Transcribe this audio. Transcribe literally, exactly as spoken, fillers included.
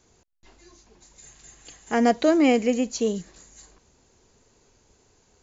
анатомия для детей